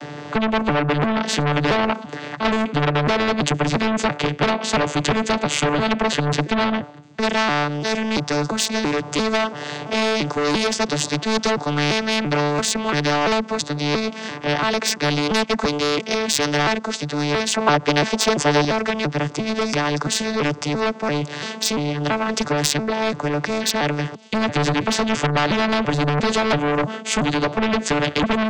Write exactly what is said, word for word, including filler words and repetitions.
C'è precedenza che però sarà ufficializzata solo nella prossima settimana. Verrà riunito il consiglio direttivo in cui è stato istituito come membro Simone Deolo al posto di eh, Alex Gallini e quindi eh, si andrà a ricostituire insomma la piena efficienza degli organi operativi del consiglio direttivo e poi si andrà avanti con l'assemblea e quello che serve. In attesa dei passaggi formali dal presidente già al lavoro subito dopo l'elezione e